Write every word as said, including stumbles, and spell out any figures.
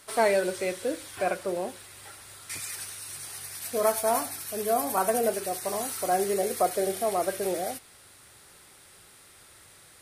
சுரக்காய் அதில் சேர்த்து பெரட்டுவோம். சுரக்காய் கொஞ்சம் வதங்கினதுக்கப்புறம் ஒரு அஞ்சுலேருந்து பத்து நிமிஷம் வதக்குங்க.